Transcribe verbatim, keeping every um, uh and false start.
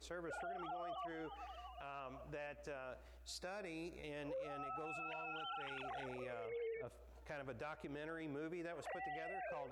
service, we're going to be going through um, that uh, study, and, and it goes along with a, a, uh, a kind of a documentary movie that was put together called